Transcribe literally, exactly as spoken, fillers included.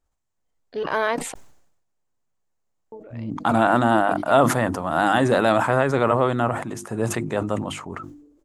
لا انا عارفه يعني. انا انا اه فاهم طبعا، انا عايز، لا، حاجه عايز اجربها، ان اروح الاستادات الجامده المشهوره.